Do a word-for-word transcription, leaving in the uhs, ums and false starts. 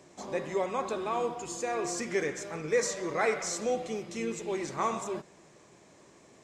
that you are not allowed to sell cigarettes unless you write smoking kills or is harmful.